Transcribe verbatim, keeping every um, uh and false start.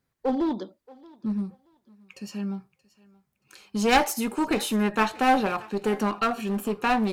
au monde. Mmh. Totalement. J'ai hâte du coup que tu me partages, alors peut-être en off, je ne sais pas, mais